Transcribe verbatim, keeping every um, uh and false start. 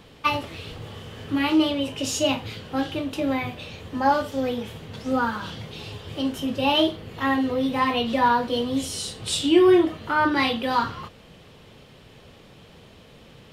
Guys, my name is Kashia. Welcome to my monthly vlog. And today, um, we got a dog and he's chewing on my dog.